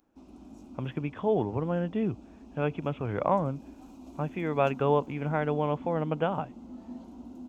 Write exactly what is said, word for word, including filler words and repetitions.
I'm just gonna be cold. What am I gonna do? If I keep my sweater on, my fever about to go up even higher to one oh four and I'm gonna die.